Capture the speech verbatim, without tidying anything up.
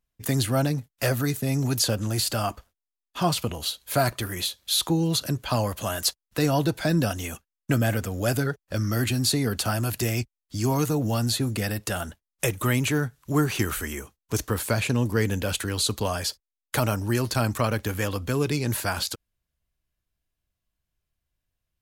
things running, everything would suddenly stop. Hospitals, factories, schools, and power plants, they all depend on you. No matter the weather, emergency, or time of day, you're the ones who get it done. At Grainger, we're here for you with professional-grade industrial supplies. Count on real-time product availability and fast